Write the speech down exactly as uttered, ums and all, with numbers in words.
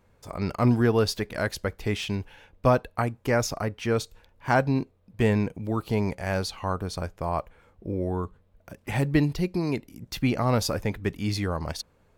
an unrealistic expectation, but I guess I just hadn't been working as hard as I thought, or had been taking it, to be honest, I think a bit easier on myself.